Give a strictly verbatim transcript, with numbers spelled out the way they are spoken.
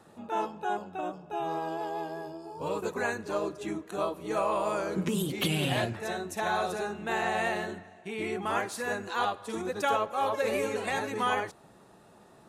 Oh, the grand old Duke of York, Begin. He had ten thousand men. He marched them up to the top of the hill, and he marched